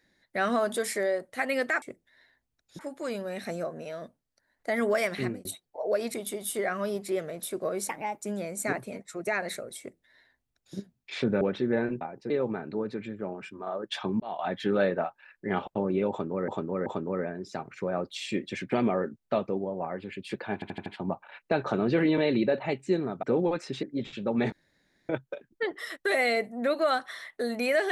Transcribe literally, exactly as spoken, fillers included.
然后就是它那个大瀑布，因为很有名，但是我也还没嗯，去过，我一直去去，然后一直也没去过，我就想着今年夏天暑假的时候去。是的，我这边啊，就也有蛮多就这种什么城堡啊之类的，然后也有很多人、很多人、很多人想说要去，就是专门到德国玩就是去看看看城堡，但可能就是因为离得太近了吧，德国其实一直都没有。对，如果离得